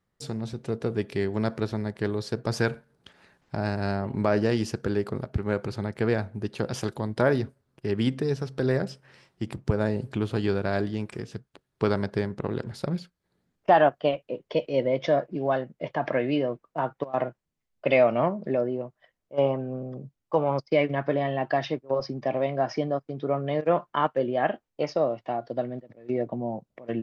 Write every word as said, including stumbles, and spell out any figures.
Eso no se trata de que una persona que lo sepa hacer ah, vaya y se pelee con la primera persona que vea. De hecho, es al contrario, que evite esas peleas y que pueda incluso ayudar a alguien que se pueda meter en problemas, ¿sabes? Claro, que, eh, que eh, de hecho igual está prohibido actuar, creo, ¿no? Lo digo. Em, como si hay una pelea en la calle que vos intervengas siendo cinturón negro a pelear, eso está totalmente prohibido como por el